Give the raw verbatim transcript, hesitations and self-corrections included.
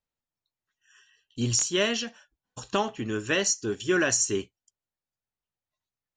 Il siège portant une veste violacée.